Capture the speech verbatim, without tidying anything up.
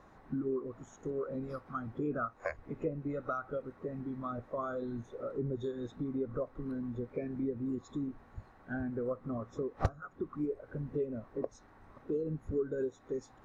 load or to store any of my data. It can be a backup, it can be my files, uh, images, P D F documents, it can be a V H D and whatnot. So I have to create a container. Its parent folder is test